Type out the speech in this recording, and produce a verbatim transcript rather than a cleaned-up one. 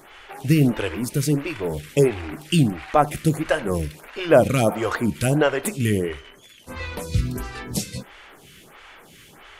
de entrevistas en vivo en Impacto Gitano, la radio gitana de Chile.